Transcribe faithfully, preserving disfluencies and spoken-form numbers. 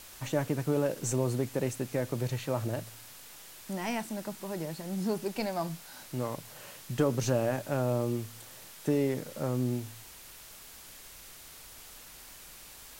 Máš nějaký takovýhle zlozvyk, který jsi teďka jako vyřešila hned? Ne, já jsem jako v pohodě, žádný zlozvyky nemám. No, dobře. Um, ty... Um,